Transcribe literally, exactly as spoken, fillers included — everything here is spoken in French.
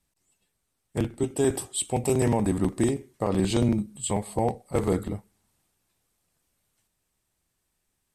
Elle peut être spontanément développée par les jeunes enfants aveugles.